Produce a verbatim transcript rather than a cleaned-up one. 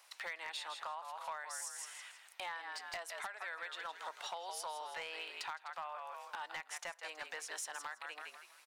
Superior National Golf Course. And as part of their original proposal, they talked about uh, next stepping a business and a marketing